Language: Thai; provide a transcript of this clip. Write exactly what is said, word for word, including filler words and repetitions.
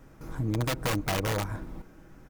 อันนี้มันก็เกินไปปะวะ